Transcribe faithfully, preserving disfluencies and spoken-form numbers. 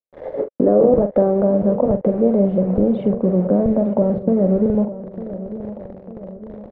nabo batangaza ko bategereje byinshi ku ruganda rwa soya rurimo